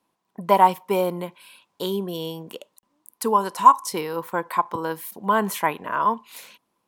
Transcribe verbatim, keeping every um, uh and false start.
that I've been aiming to want to talk to for a couple of months right now.